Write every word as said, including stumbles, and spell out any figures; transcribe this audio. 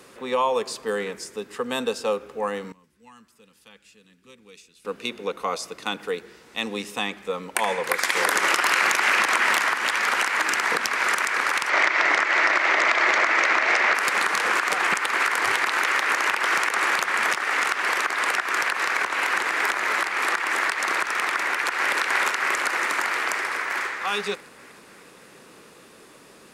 We all experience the tremendous outpouring of warmth and affection and good wishes from people across the country, and we thank them, all of us, for it. I just